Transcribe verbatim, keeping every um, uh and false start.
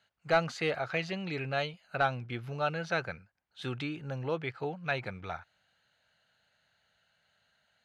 गांसे आखाइजों लिरनाय रां बिबुङानो जागोन जुदि नोंल' बेखौ नायगोनब्ला।